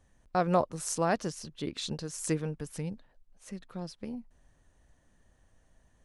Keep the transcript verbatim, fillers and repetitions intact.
"I've not the slightest objection to seven percent, said Crosby.